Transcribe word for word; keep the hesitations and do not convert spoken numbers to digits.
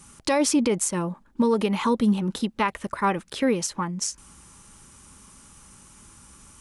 Darcy did so, Mulligan helping him keep back the crowd of curious ones.